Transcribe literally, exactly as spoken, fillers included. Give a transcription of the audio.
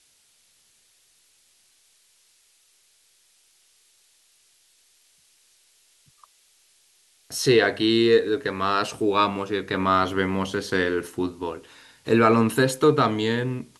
Sí, aquí el que más jugamos y el que más vemos es el fútbol. El baloncesto también